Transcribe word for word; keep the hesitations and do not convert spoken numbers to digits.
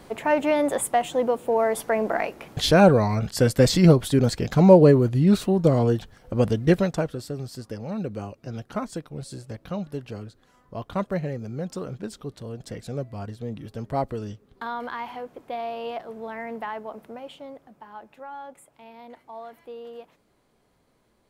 The Trojans, especially before spring break. Shadron says that she hopes students can come away with useful knowledge about the different types of substances they learned about and the consequences that come with the drugs, while comprehending the mental and physical toll it takes on their bodies when used improperly. Um, I hope they learn valuable information about drugs and all of the